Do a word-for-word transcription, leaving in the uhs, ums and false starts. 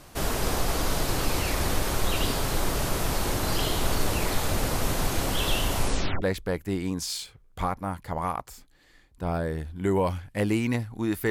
Flashback, det er ens partner, kammerat, der øh, løber alene ud i feltet.